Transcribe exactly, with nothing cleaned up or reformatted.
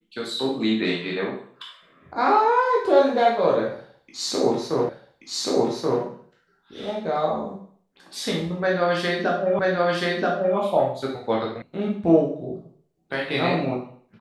que eu sou líder, entendeu? Ah, tô ligado agora. Sou, sou, sou, sou. Legal. Sim, do melhor jeito, da melhor, melhor jeito, da melhor forma. Você concorda com Um pouco. Tá Não entendendo? muito.